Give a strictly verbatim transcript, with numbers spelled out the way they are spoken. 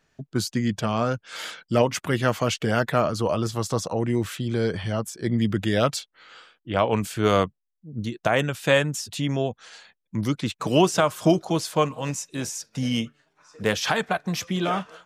bis digital, Lautsprecher, Verstärker, also alles, was das audiophile Herz irgendwie begehrt. Ja, und für die, deine Fans, Timo, ein wirklich großer Fokus von uns ist die der Schallplattenspieler